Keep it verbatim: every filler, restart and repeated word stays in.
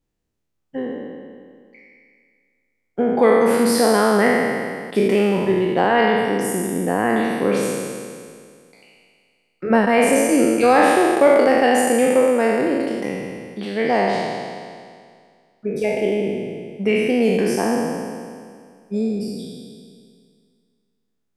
Um corpo funcional, né, que tem mobilidade, flexibilidade, força. Mas, assim, eu acho o corpo da calistenia o corpo mais bonito que tem, de verdade. Porque é aquele definido, sabe? Isso.